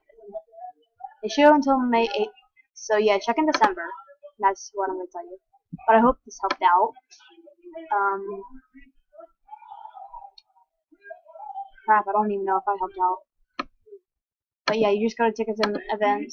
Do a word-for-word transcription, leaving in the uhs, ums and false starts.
They show until May eighth, so yeah, check in December. That's what I'm going to tell you. But I hope this helped out. Um, crap, I don't even know if I helped out. But yeah, you just go to tickets and events.